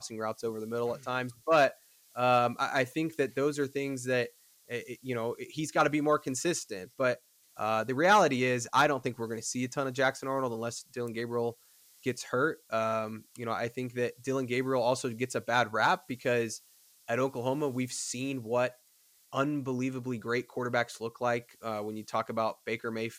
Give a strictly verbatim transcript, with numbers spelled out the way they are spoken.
routes over the middle at times. But um, I, I think that those are things that, it, you know, he's got to be more consistent. But uh, the reality is I don't think we're going to see a ton of Jackson Arnold unless Dillon Gabriel gets hurt. Um, you know, I think that Dillon Gabriel also gets a bad rap because at Oklahoma, we've seen what unbelievably great quarterbacks look like uh, when you talk about Baker Mayfield